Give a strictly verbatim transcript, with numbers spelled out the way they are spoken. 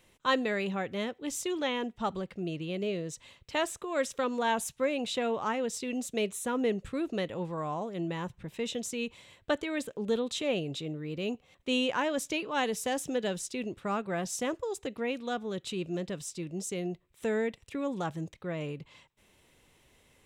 I'm Mary Hartnett with Siouxland Public Media News. Test scores from last spring show Iowa students made some improvement overall in math proficiency, but there was little change in reading. The Iowa Statewide Assessment of Student Progress samples the grade level achievement of students in third through eleventh grade.